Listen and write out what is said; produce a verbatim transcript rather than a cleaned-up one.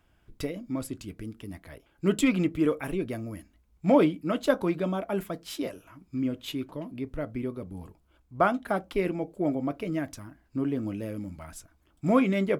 te mosetie piny Kenya kae. Notiyo higni piero ariyo gi ang'wen. Moi nochako higa mar aluf achiel mia ochiko gi prabiriyo gaboro bang' ka ker mokwongo ma Kenyatta noleng'o lewe Mombasa. Moi ne